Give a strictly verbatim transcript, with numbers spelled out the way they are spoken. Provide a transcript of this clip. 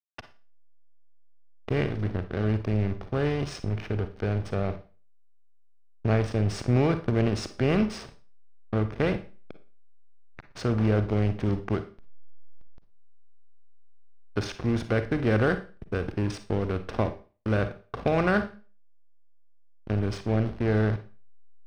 Okay, we have everything in place. Make sure the fans are nice and smooth when it spins. Okay, so we are going to put the screws back together. That is for the top left corner, and this one here